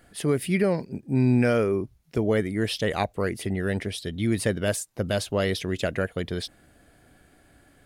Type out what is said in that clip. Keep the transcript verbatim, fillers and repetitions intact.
So if you don't know the way that your state operates and you're interested, you would say the best the best way is to reach out directly to the state?